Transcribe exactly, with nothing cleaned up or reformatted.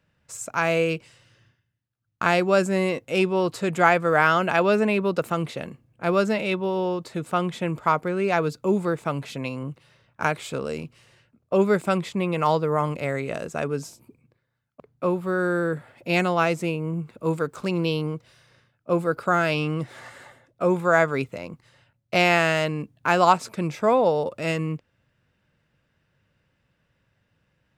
I I wasn't able to drive around. I wasn't able to function. I wasn't able to function properly. I was over-functioning, actually. Over-functioning in all the wrong areas. I was over-analyzing, over-cleaning, over-crying, over everything. And I lost control, and